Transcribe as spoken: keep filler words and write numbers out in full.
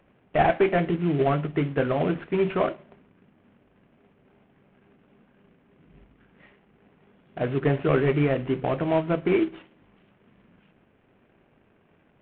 tap it until you want to take the normal screenshot. As you can see already at the bottom of the page.